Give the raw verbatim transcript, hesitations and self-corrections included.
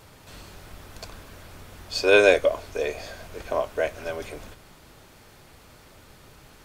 So there they go. They they come up right, and then we can